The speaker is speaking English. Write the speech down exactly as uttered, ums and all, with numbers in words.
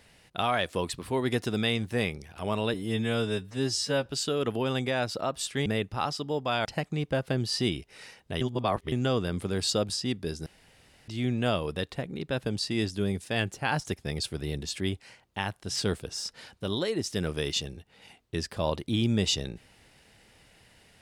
All right, folks, before we get to the main thing, I want to let you know that this episode of Oil and Gas Upstream is made possible by our Technip F M C. Now, you'll probably know them for their subsea business. Do you know that Technip F M C is doing fantastic things for the industry at the surface? The latest innovation is called eMission.